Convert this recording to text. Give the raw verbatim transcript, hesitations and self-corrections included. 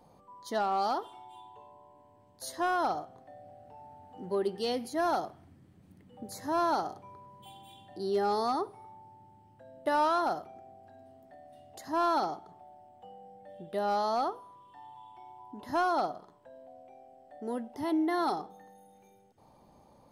च छ बुडगे ज झ य ट ठ ड ढ मूर्धन्य